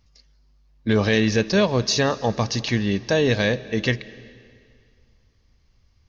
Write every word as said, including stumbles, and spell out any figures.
Le réalisateur retient en particulier Tahereh et quelques